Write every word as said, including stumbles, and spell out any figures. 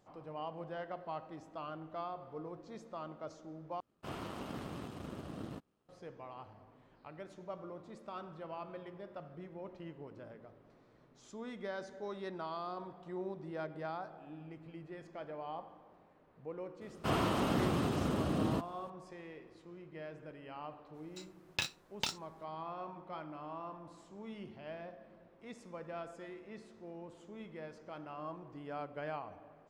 तो जवाब हो जाएगा पाकिस्तान का बलूचिस्तान का सूबा सबसे बड़ा है। अगर सूबा बलूचिस्तान जवाब में लिख दें तब भी वो ठीक हो जाएगा। सुई गैस को ये नाम क्यों दिया गया, लिख लीजिए इसका जवाब। बलूचिस्तान के नाम से सुई गैस दरियाफ्त हुई, उस मकाम का नाम सुई है, इस वजह से इसको सुई गैस का नाम दिया गया।